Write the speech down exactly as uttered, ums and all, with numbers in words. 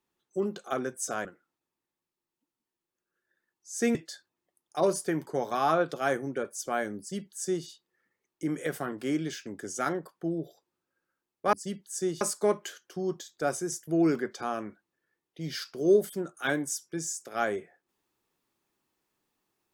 und alle Zeiten. Singt aus dem Choral dreihundertzweiundsiebzig im evangelischen Gesangbuch siebzig, was Gott tut, das ist wohlgetan, die Strophen eins bis drei.